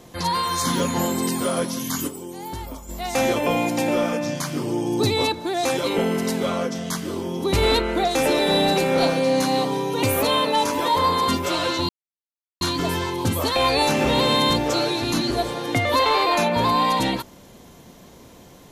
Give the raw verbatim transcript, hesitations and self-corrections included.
Se a vontade Se a vontade We pray Se a vontade We pray We celebrate Jesus Celebrate